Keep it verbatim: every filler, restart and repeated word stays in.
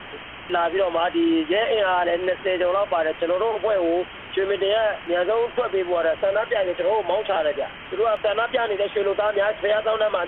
လာပြီးတော့မှဒီရဲအင်အားနဲ့နှစ်ဆယ်ကျော်လောက်ပါတယ်ကျွန်တော်တို့အဖွဲ့ကိုရွှေမတင်ကအများဆုံးထွက်ပေးဖို့ရတဲ့ဆန္ဒပြနေကျွန်တော်တို့မောင်းချရတယ်ဗျသူတို့ကဆန္ဒပြနေတဲ့ရွှေလူသားများဖျားဆောင်တဲ့မှာ